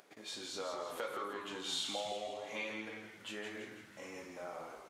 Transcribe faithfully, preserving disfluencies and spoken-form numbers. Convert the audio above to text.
This is uh, Feather Ridge's small hand jig, and uh,